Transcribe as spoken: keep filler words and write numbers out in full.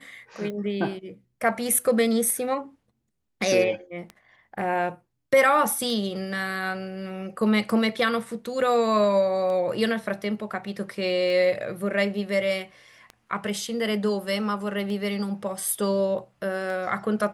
quindi capisco benissimo. Sì, E, eh, però sì, in, ehm, come, come piano futuro io nel frattempo ho capito che vorrei vivere, a prescindere dove, ma vorrei vivere in un posto eh, a contatto